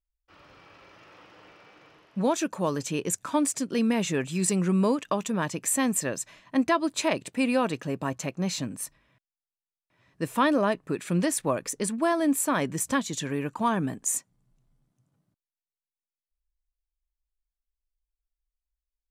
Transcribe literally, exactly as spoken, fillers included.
Water quality is constantly measured using remote automatic sensors and double-checked periodically by technicians. The final output from this works is well inside the statutory requirements.